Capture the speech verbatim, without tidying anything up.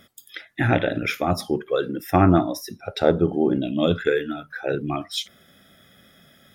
Er hat eine schwarz-rot-goldene Fahne aus dem Parteibüro in der Neuköllner Karl-Marx-Straße.